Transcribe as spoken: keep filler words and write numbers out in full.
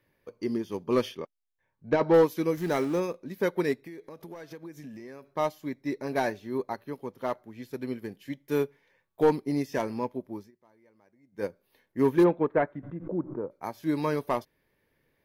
Emerson Blanche là. D'abord, selon le journal là, il fait connaître que l'entourage brésilien pas souhaité engager avec un contrat pour juste deux mille vingt-huit comme initialement proposé par Real Madrid. Il voulait un contrat qui plus coûte, assurément une façon